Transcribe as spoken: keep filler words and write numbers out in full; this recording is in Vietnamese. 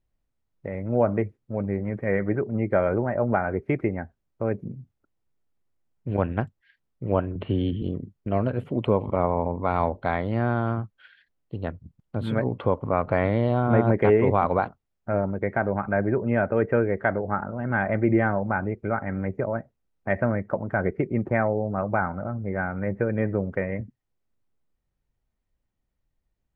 Cái nguồn đi, nguồn thì như thế, ví dụ như cả lúc này ông bảo là cái chip gì nhỉ? Tôi Nguồn á, nguồn thì nó lại phụ thuộc vào vào cái uh, gì nhỉ, nó sẽ mấy phụ thuộc vào cái mấy mấy uh, cái card đồ họa của bạn. ờ, mấy cái card đồ họa đấy, ví dụ như là tôi chơi cái card đồ họa lúc nãy mà Nvidia ông bảo đi, cái loại mấy triệu ấy này, xong rồi cộng với cả cái chip Intel mà ông bảo nữa, thì là nên chơi nên dùng cái